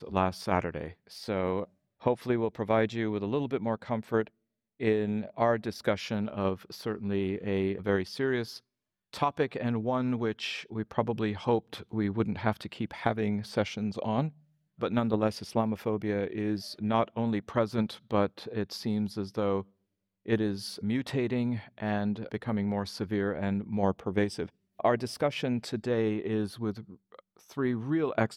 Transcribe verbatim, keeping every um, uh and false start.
last Saturday. So hopefully we'll provide you with a little bit more comfort in our discussion of certainly a very serious topic, and one which we probably hoped we wouldn't have to keep having sessions on. But nonetheless, Islamophobia is not only present, but it seems as though it is mutating and becoming more severe and more pervasive. Our discussion today is with three real experts